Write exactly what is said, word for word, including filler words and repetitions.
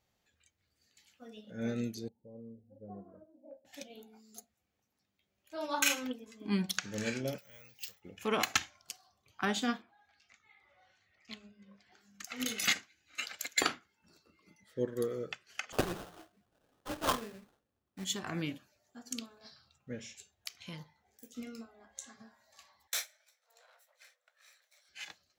And this one vanilla. Mm. Vanilla and chocolate. For Aisha. For مش أمير. ماشي. حلو.